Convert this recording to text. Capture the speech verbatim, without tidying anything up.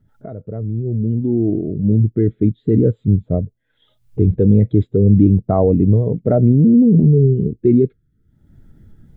Cara, pra mim o mundo, o mundo perfeito seria assim, sabe? Tem também a questão ambiental ali. Não, pra mim não, não teria que